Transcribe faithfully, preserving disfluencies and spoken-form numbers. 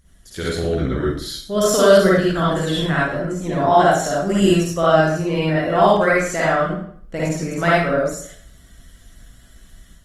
It's just holding the roots. Well, soil is where decomposition happens, you know, all that stuff. Leaves, bugs, you name it. It all breaks down thanks to these microbes.